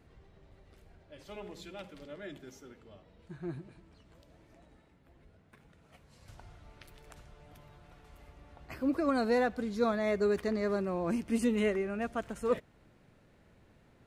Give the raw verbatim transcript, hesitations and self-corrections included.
Eh, sono emozionato veramente essere qua. Comunque una vera prigione, eh, dove tenevano i prigionieri, non è fatta solo...